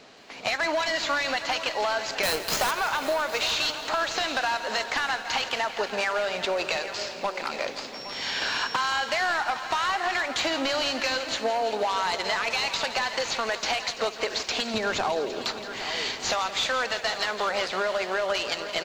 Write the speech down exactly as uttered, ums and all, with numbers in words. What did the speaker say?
Everyone in this room, I take it, loves goats. I'm, a, I'm more of a sheep person, but I've, they've kind of taken up with me. I really enjoy goats, working on goats. Uh, there are five hundred two million goats worldwide, and I actually got this from a textbook that was ten years old. So I'm sure that that number has really, really in,